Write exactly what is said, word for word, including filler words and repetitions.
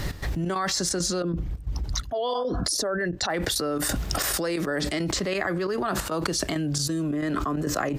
narcissism, all certain types of flavors. And today I really want to focus and zoom in on this idea